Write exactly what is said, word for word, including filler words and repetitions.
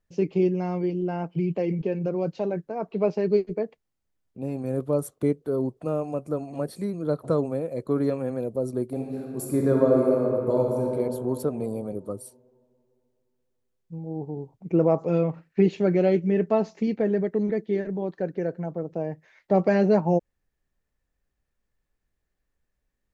से खेलना वेलना free time के अंदर वो अच्छा लगता है? आपके पास है कोई पेट? नहीं, मेरे पास पेट उतना मतलब मछली रखता हूँ मैं, एक्वेरियम है मेरे पास, लेकिन उसके अलावा डॉग्स या कैट्स वो सब नहीं है मेरे पास। ओहो, मतलब आप फिश वगैरह एक मेरे पास थी पहले, बट उनका केयर बहुत करके रखना पड़ता है। तो आप एज ए